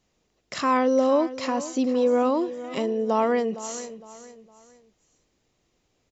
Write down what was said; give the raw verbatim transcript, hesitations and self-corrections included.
Carlo, Casimiro, and Laurence.